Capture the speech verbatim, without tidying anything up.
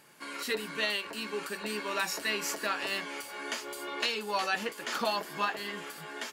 Chitty bang, Evel Knievel, I stay stuntin'. AWOL, I hit the cough button.